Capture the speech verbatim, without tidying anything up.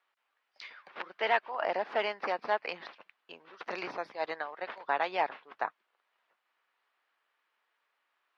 Urterako erreferentziatzat industrializazioaren aurreko garaia hartuta.